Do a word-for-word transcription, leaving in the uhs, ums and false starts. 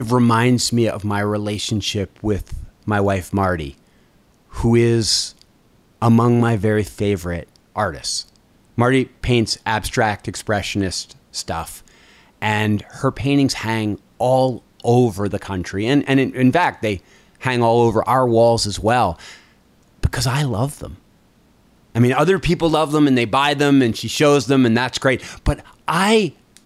reminds me of my relationship with my wife, Marty, who is among my very favorite artists. Marty paints abstract expressionist stuff, and her paintings hang all over the country. And, and in, in fact, they hang all over our walls as well, because I love them. I mean, other people love them and they buy them and she shows them and that's great. But I